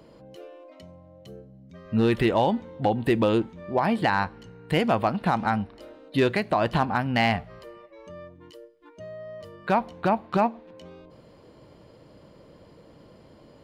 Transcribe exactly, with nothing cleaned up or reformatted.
Người thì ốm, bụng thì bự, quái lạ, thế mà vẫn tham ăn, chừa cái tội tham ăn nè. Cốc cốc cốc.